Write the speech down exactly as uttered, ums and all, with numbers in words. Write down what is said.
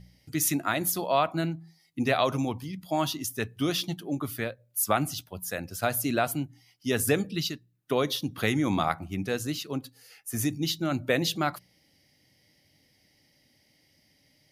ein bisschen einzuordnen. In der Automobilbranche ist der Durchschnitt ungefähr zwanzig Prozent. Das heißt, sie lassen hier sämtliche deutschen Premium-Marken hinter sich und sie sind nicht nur ein Benchmark